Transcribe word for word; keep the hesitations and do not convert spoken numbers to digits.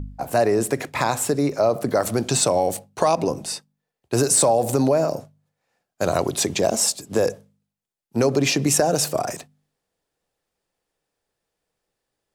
That is, the capacity of the government to solve problems. Does it solve them well? And I would suggest that nobody should be satisfied.